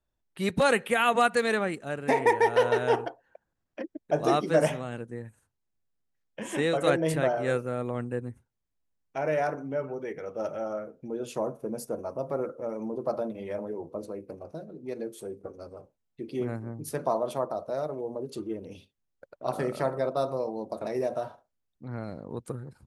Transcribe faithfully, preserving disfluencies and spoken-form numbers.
Keeper, क्या बात है मेरे भाई, अरे यार अच्छा कीपर वापस है। मार दिया। सेव तो पकड़ नहीं अच्छा पाया किया बस। था लॉन्डे ने। अरे यार मैं वो देख रहा था, अ, मुझे शॉट फिनिश करना था, पर अ, मुझे पता नहीं है यार, मुझे ऊपर स्वाइप करना था या लेफ्ट स्वाइप करना था, क्योंकि हाँ हाँ। इससे पावर शॉट आता है और वो मुझे चाहिए नहीं। और फेक शॉट करता तो वो पकड़ा ही जाता। हाँ वो तो है।